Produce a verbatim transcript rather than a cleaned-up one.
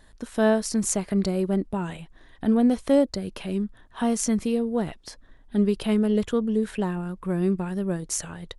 The first and second day went by, and when the third day came, Hyacinthia wept, and became a little blue flower growing by the roadside.